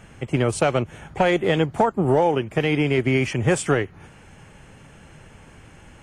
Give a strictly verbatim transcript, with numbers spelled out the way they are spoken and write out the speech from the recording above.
nineteen oh seven played an important role in Canadian aviation history.